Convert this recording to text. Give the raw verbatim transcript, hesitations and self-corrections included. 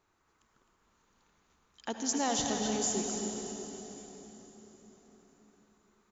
А ты знаешь родной язык?